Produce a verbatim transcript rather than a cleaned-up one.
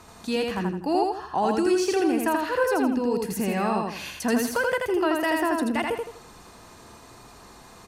기에 담고 어두운 실온에서 하루 정도 두세요. 전 수건 같은 걸 싸서 좀 따뜻